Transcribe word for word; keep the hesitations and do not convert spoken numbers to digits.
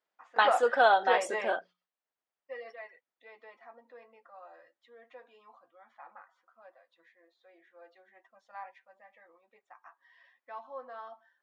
马斯克，马斯克，对对对对对，他们对那个就是这边有很多人反马斯克的，就是所以说就是特斯拉的车在这儿容易被砸。然后呢，